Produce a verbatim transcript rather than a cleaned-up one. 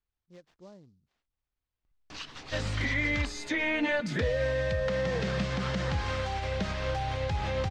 He exclaims. Истине дверь.